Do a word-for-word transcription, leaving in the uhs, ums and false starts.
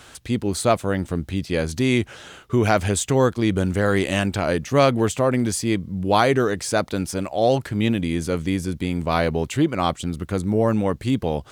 People suffering from P T S D who have historically been very anti-drug, we're starting to see wider acceptance in all communities of these as being viable treatment options because more and more people